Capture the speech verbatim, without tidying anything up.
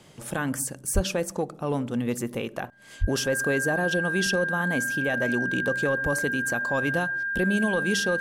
Franks sa švedskog Lund univerziteta. U Švedskoj je zaraženo više od dvanaest hiljada ljudi, dok je od posljedica kovida preminulo više od